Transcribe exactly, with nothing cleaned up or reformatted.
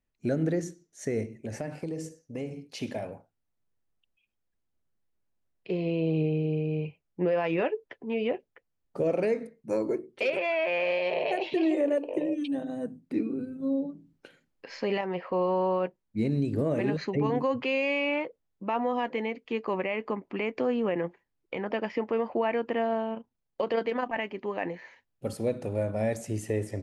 Londres, C. Los Ángeles, D. Chicago. Eh, Nueva York, New York. Correcto, conchita. ¡Eh! Te ganaste, me ganaste, weón. Soy la mejor. Bien, Bueno, Nicole. Ahí- supongo que vamos a tener que cobrar el completo y bueno, en otra ocasión podemos jugar otra, otro tema para que tú ganes. Por supuesto, para, para ver si se, se